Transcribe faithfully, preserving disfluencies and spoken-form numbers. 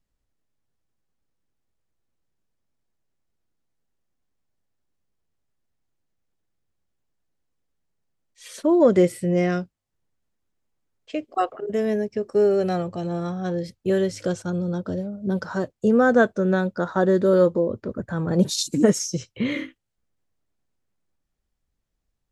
そうですね。結構明るめの曲なのかな、春ヨルシカさんの中では。なんかは、今だとなんか春泥棒とかたまに聞きだし。